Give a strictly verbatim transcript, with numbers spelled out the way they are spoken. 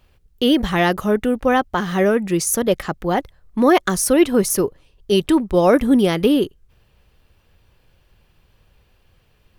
এই ভাড়াঘৰটোৰ পৰা পাহাৰৰ দৃশ্য দেখা পোৱাত মই আচৰিত হৈছোঁ। এইটো বৰ ধুনীয়া দেই!